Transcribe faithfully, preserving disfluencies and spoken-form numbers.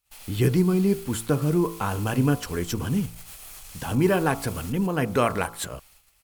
यदि मैले पुस्तकहरू आलमारीमा छोडेछु भने धमिरा लाग्छ भन्ने मलाई डर लाग्छ।